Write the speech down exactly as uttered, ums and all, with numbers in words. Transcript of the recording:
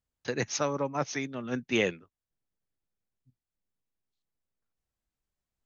hacer esa broma así, no lo entiendo.